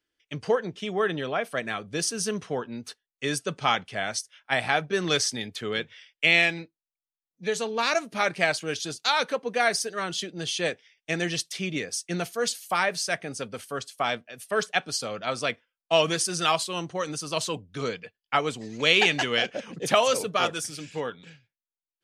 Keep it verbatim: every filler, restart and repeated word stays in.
Important keyword in your life right now. This is important is the podcast. I have been listening to it. And there's a lot of podcasts where it's just ah, a couple guys sitting around shooting the shit. And they're just tedious. In the first five seconds of the first five, first episode, I was like, oh, this isn't also important. This is also good. I was way into it. Tell us so about important. This is important.